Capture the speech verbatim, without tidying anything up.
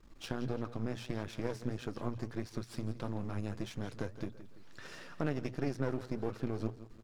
Sándornak a messiási eszme és az Antikrisztus című tanulmányát ismertettük. A negyedik részben Ruf Tibor filozóf